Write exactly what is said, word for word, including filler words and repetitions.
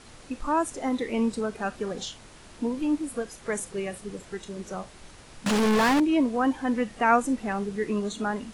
He paused to enter into a calculation, moving his lips briskly as he whispered to himself, "Between ninety and one hundred thousand pounds of your English money.